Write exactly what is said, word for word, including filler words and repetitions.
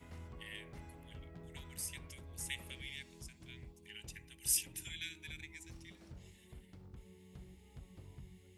eh, como el uno por ciento, como seis familias concentran el ochenta por ciento de la, de la riqueza en Chile.